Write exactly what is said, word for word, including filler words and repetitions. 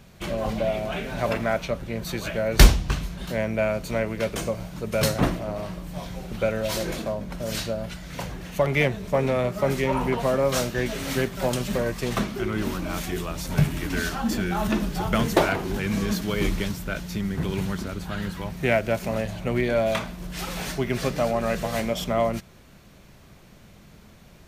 and uh, how we match up against these guys. And uh, tonight we got the the better uh, the better of it. So it was a fun game, fun uh, fun game to be a part of, and great great performance by our team. I know you weren't happy last night either. To to bounce back in this way against that team make it a little more satisfying as well. Yeah, definitely. No, we uh, we can put that one right behind us now. And